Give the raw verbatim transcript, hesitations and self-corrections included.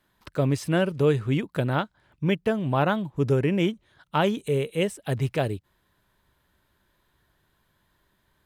Commissioner ᱫᱚᱭ ᱦᱩᱭᱩᱜ ᱠᱟᱱᱟ ᱢᱤᱫᱴᱟᱝ ᱢᱟᱨᱟᱝ ᱦᱩᱫᱟᱹ ᱨᱤᱱᱤᱡ ᱟᱭ ᱮ ᱮᱥ ᱟᱫᱷᱤᱠᱟᱨᱤᱠ ᱾